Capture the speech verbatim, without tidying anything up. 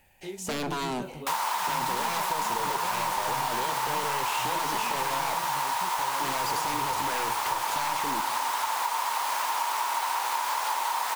Sandy, Sandy Raffles, a little bit painful. A lot of the uploader, she doesn't show up. You know, so Sandy has to go to the classroom.